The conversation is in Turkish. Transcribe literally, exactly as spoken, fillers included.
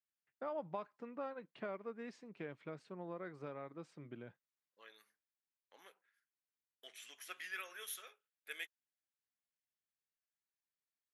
Ya ama baktığında hani kârda değilsin ki enflasyon olarak zarardasın bile. Aynen. Ama otuz dokuza bir lira alıyorsa demek